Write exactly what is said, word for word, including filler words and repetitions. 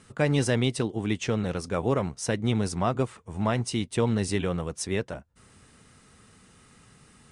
пока не заметил увлеченный разговором с одним из магов в мантии темно-зеленого цвета.